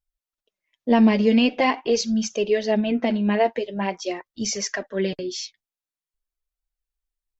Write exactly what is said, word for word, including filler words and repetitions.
La marioneta és misteriosament animada per màgia i s'escapoleix.